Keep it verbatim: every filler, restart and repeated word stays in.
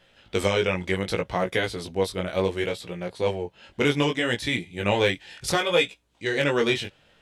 the value that I'm giving to the podcast is what's going to elevate us to the next level. But there's no guarantee, you know, like, it's kind of like you're in a relationship.